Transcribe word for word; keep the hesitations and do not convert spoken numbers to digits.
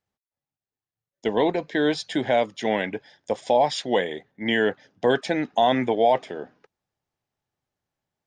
The road appears to have joined the Fosse Way near Bourton-on-the-Water.